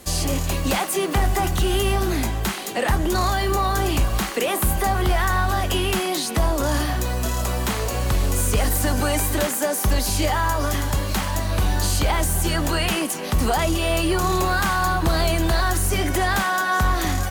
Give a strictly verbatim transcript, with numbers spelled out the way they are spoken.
Я тебя таким, родной мой, представляла и ждала. Сердце быстро застучало, счастье быть твоею мамой навсегда.